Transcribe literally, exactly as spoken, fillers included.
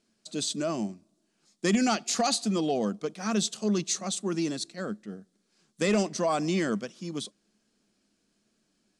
justice known. They do not trust in the Lord, but God is totally trustworthy in his character. They don't draw near, but he was